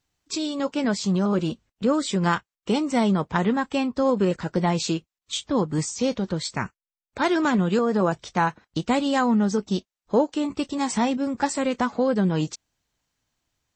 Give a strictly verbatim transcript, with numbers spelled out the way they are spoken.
チーノ家の死により、領主が現在のパルマ県東部へ拡大し、首都をブッセートとした。パルマの領土は北、イタリアを除き、封建的な細分化された法土の一